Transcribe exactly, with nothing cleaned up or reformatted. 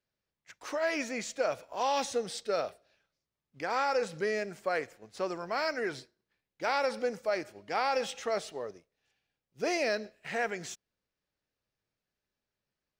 Crazy stuff, awesome stuff. God has been faithful. And so the reminder is God has been faithful. God is trustworthy. Then, having